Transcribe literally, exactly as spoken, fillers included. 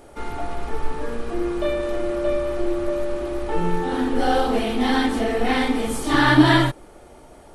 I'm going under and this time I